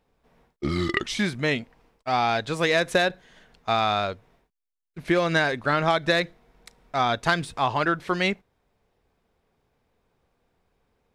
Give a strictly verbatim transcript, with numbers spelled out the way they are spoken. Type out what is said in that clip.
Excuse me. Uh, just like Ed said, uh, feeling that Groundhog Day, uh, times a hundred for me.